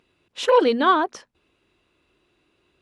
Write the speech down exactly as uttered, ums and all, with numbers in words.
Surely not.